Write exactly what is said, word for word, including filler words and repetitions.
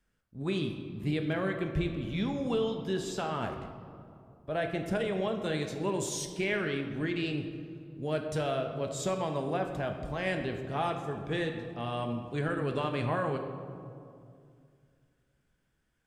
We, the American people, you will decide. But I can tell you one thing, it's a little scary reading what uh, what some on the left have planned if, God forbid, um, we heard it with Ami Horowitz,